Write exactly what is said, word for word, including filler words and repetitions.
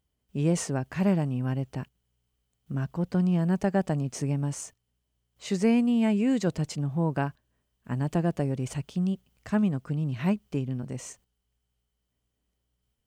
イエスは彼らに言われた。まことにあなた方に告げます。主税人や遊女たちの方があなた方より先に神の国に入っているのです。